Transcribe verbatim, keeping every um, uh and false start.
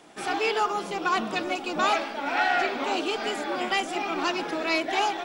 सभी लोगों से बात करने के बाद जिनके हित इस निर्णय से प्रभावित हो रहे थे